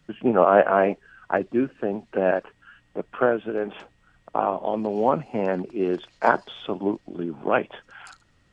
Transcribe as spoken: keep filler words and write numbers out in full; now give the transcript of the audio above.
You know, I, I, I do think that the president, uh, on the one hand, is absolutely right